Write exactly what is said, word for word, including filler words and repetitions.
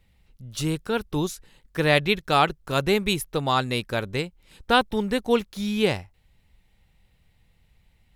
जेकर तुस credit card कदें बी इस्तेमाल नेईं करदे तां तुं'दे कोल की ऐ?